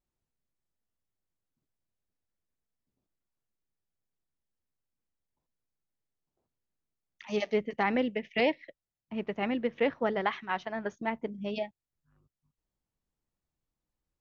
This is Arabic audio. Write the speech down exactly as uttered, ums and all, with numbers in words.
هي بتتعمل بفراخ؟ هي بتتعمل بفراخ ولا لحمة؟ عشان انا سمعت ان هي